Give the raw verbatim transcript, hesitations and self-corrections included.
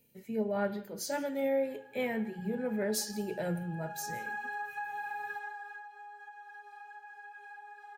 Theological Seminary, and the University of Leipzig.